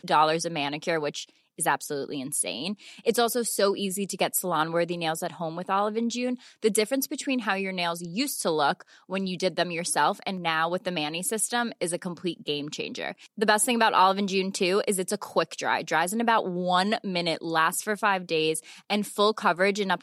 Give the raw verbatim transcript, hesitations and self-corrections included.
dollars a manicure, which is absolutely insane. It's also so easy to get salon-worthy nails at home with Olive and June. The difference between how your nails used to look when you did them yourself and now with the Mani system is a complete game changer. The best thing about Olive and June too is it's a quick dry. Dries in about one minute, lasts for five days, and full coverage in up